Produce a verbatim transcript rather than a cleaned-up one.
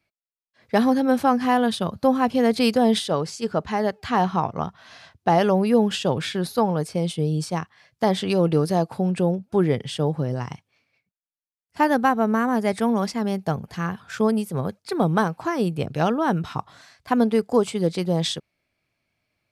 然后他们放开了手，动画片的这一段手戏可拍得太好了，白龙用手势送了千寻一下，但是又留在空中不忍收回来。他的爸爸妈妈在钟楼下面等他，说你怎么这么慢，快一点，不要乱跑。他们对过去的这段时